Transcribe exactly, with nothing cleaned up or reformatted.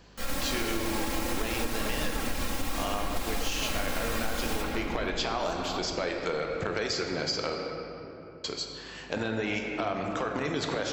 to rein them in, uh, which I, I imagine would be quite a challenge despite the pervasiveness of this. And then the um, Corkmaimu's question